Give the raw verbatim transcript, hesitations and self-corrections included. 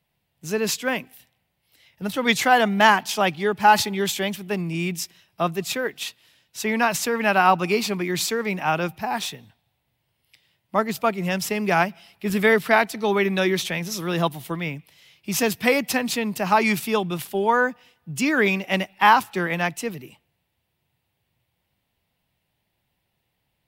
Is it a strength? And that's where we try to match like your passion, your strengths with the needs of the church. So you're not serving out of obligation, but you're serving out of passion. Marcus Buckingham, same guy, gives a very practical way to know your strengths. This is really helpful for me. He says, pay attention to how you feel before, during, and after an activity.